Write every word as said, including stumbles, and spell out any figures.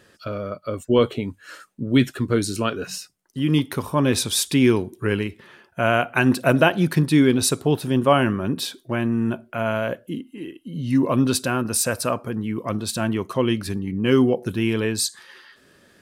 uh, of working with composers like this. You need cojones of steel, really. Uh, and, and that you can do in a supportive environment when uh, y- you understand the setup and you understand your colleagues and you know what the deal is.